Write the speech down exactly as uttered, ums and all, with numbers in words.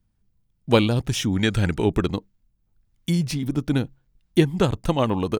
വല്ലാത്ത ശൂന്യത അനുഭവപ്പെടുന്നു. ഈ ജീവിതത്തിന് എന്ത് അർത്ഥമാണുള്ളത്?